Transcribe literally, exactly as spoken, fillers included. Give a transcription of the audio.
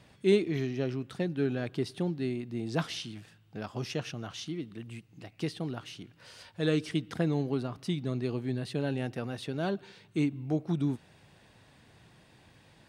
Et j'ajouterais de la question des, des archives, de la recherche en archives et de, de la question de l'archive. Elle a écrit de très nombreux articles dans des revues nationales et internationales et beaucoup d'ouvrages.